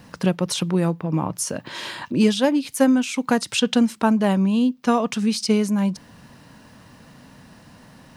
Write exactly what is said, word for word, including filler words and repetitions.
które potrzebują pomocy. Jeżeli chcemy szukać przyczyn w pandemii, to oczywiście je znajdziemy.